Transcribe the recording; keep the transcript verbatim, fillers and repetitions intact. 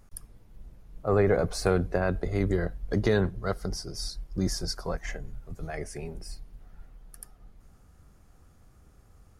A later episode, "Dad Behavior", again references Lisa's collection of the magazines.